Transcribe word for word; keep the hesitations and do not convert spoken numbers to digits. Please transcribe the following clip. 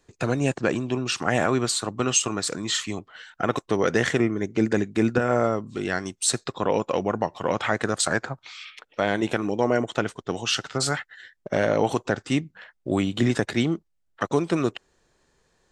التمانية الباقيين دول مش معايا قوي، بس ربنا يستر ما يسألنيش فيهم. انا كنت ببقى داخل من الجلدة للجلدة ب- يعني بست قراءات او باربع قراءات حاجة كده في ساعتها. فيعني كان الموضوع معايا مختلف، كنت بخش اكتسح، آه واخد ترتيب ويجي لي تكريم. فكنت من